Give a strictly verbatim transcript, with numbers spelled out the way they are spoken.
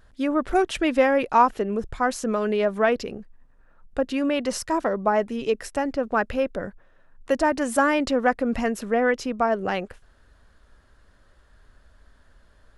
You reproach me very often with parsimony of writing, but you may discover by the extent of my paper that I design to recompense rarity by length.